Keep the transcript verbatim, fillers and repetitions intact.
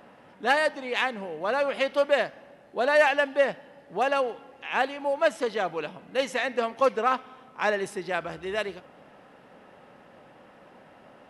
لا يدري عنه ولا يحيط به ولا يعلم به، ولو علموا ما استجابوا لهم، ليس عندهم قدرة على الاستجابة. لذلك